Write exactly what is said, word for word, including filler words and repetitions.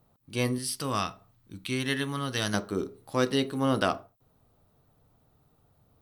現実とは受け入れるものではなく超えていくものだ。